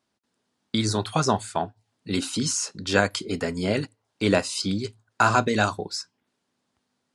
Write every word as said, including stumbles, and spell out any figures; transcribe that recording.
Ils ont trois enfants, les fils Jack et Daniel et la fille Arabella Rose.